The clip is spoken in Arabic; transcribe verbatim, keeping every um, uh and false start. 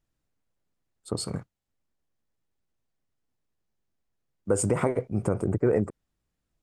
سلام. بس دي حاجه، انت انت أنت كده انت